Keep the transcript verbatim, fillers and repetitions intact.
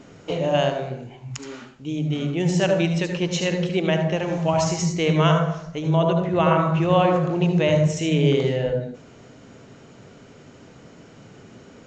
eh, di, di, di un servizio che cerchi di mettere un po' a sistema in modo più ampio alcuni pezzi eh,